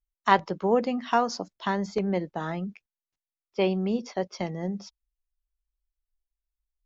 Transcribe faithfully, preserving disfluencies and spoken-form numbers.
At the boarding house of Pansy Milbank, they meet her tenant.